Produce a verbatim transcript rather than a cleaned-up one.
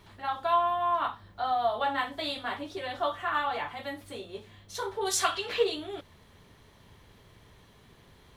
แล้วก็เอ่อวันนั้นธีมอะที่คิดไว้คร่าวๆอยากให้เป็นสีชมพูช็อกกิ้งพิงค์